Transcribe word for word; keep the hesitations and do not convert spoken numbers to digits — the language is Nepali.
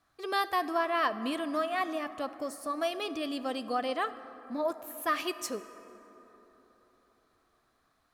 निर्माताद्वारा मेरो नयाँ ल्यापटपको समयमै डेलिभरी गरेर म उत्साहित छु।